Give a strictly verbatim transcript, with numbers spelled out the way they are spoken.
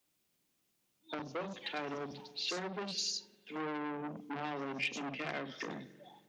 A book titled Service Through Knowledge and Character.